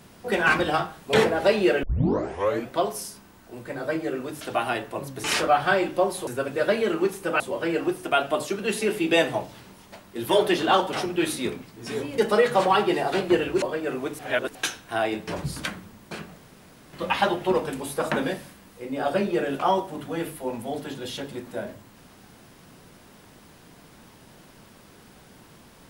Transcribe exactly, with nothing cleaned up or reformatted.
ممكن اعملها، ممكن اغير البلس وممكن اغير الويدث تبع هاي البلس، بس تبع هاي البلس اذا بدي اغير الويدث تبع واغير الويدث تبع البلس شو بده يصير في بينهم؟ الفولتج الاوتبوت شو بده يصير؟ بطريقه معينه اغير الويدث واغير الويدث هاي البلس. احد الطرق المستخدمه اني اغير الاوتبوت ويف فورم فولتج للشكل التالي.